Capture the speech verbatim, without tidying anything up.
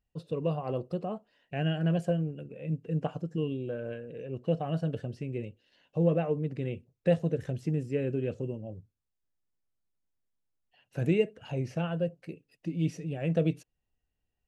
ربحه على القطعه. يعني انا أنا مثلا، انت انت حاطط له ال- القطعه مثلا ب خمسين جنيه، هو باعه ب مية جنيه، تاخد ال خمسين الزياده دول ياخدهم هم. فديت هيساعدك ت- يس- يعني انت